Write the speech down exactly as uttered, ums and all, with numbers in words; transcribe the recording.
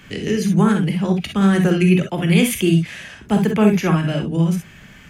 one helped by the lead of an esky, but the boat driver was